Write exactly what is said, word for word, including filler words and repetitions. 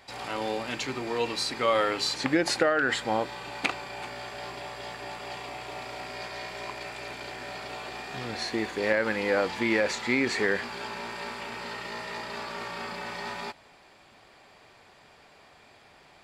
I will enter the world of cigars. It's a good starter smoke. Let's see if they have any uh, V S Gs here.